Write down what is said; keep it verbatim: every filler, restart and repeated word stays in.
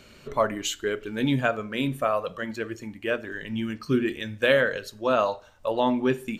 part of your script, and then you have a main file that brings everything together, and you include it in there as well, along with the